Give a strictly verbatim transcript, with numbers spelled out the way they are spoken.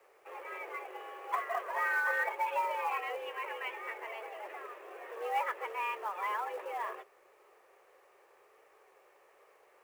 นี่ไม่หักคะแนนบอกแล้วไม่เชื่อ